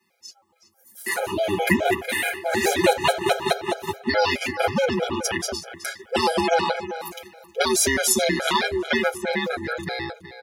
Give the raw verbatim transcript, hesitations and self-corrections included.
No, seriously, I'm a fan of your band.